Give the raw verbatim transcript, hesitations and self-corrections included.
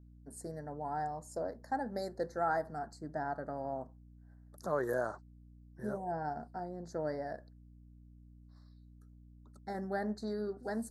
seen in a while. So it kind of made the drive not too bad at all. Oh, yeah. Yeah, yeah I enjoy it. And when do you, when's